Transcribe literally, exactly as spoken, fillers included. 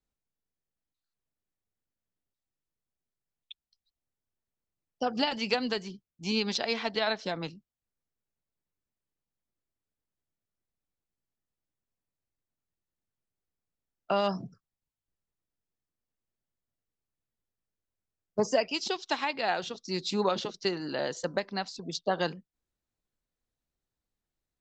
طب لا، دي جامدة، دي دي مش أي حد يعرف يعملها. اه، بس أكيد شفت حاجة، أو شفت يوتيوب، أو شفت السباك نفسه بيشتغل.